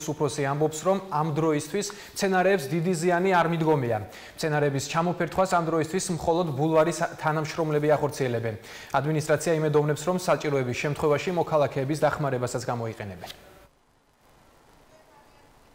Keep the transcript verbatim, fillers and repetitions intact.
უფროსი ამბობს, რომ ამ დროისთვის მცენარეებს დიდი ზიანი არ მიდგომია. მცენარეების ჩამოფერთვას ამ დროისთვის მხოლოდ ბულვარის თანამშრომლები ახორციელებენ. ადმინისტრაცია იმედოვნებს, რომ საჭიროების შემთხვევაში მოქალაქეების დახმარებასაც გამოიყენებენ.